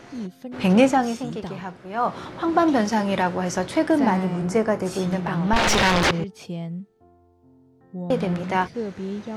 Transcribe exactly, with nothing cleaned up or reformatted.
백내장이 생기게 하고요. 황반변상이라고 해서 최근 많이 문제가 되고 있는 망막 질환을 하게 됩니다.